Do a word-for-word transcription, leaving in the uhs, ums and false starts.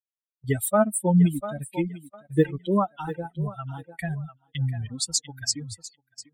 Jafar fue un militar que derrotó a Aga Muhammad Khan en numerosas ocasiones.